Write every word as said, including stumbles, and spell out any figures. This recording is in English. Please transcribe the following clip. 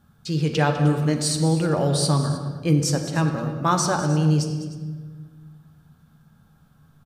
Anti-hijab movement smoldered all summer. In September, Mahsa Amini's